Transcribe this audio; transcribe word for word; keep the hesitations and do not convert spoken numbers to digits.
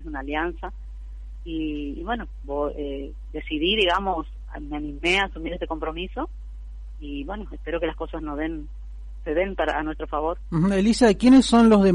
una alianza. Y, y bueno, voy, eh, decidí, digamos, me animé a asumir este compromiso y bueno, espero que las cosas nos den, se den para a nuestro favor. Uh-huh. Elisa, ¿quiénes son los demás?